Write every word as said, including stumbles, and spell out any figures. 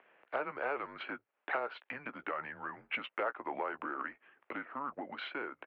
Adam Adams had passed into the dining room just back of the library, but had heard what was said.